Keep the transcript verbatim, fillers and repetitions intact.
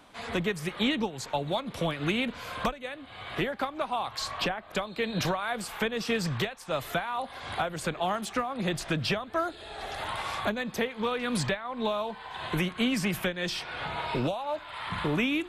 that gives the Eagles a one-point lead. But again, here come the Hawks. Jack Duncan drives, finishes, gets the foul. Everson Armstrong hits the jumper. And then Tate Williams down low, the easy finish. Wall leads.